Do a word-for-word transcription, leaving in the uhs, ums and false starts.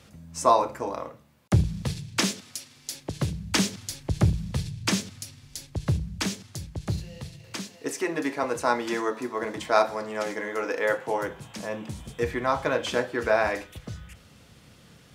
Solid cologne. It's getting to become the time of year where people are going to be traveling, you know, you're going to go to the airport, and if you're not going to check your bag,